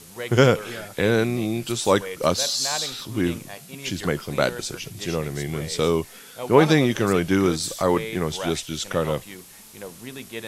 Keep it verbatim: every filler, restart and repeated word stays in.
regular. And just like way. us, so we she's made some bad decisions. You know what I mean? Way. And so the only thing you can really do is I would, you know, suggest just kind of. You know, really get